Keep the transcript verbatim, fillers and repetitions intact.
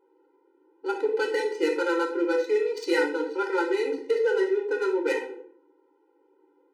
La competència per a l'aprovació inicial dels reglaments és de la Junta de Govern.